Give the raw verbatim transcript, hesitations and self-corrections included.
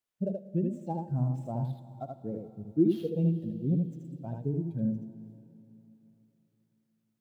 Head up to quince.com slash upgrade for free shipping and three hundred sixty-five day returns